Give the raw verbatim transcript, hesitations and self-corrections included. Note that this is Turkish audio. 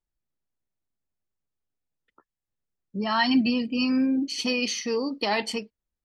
Yani bildiğim şey şu, gerçek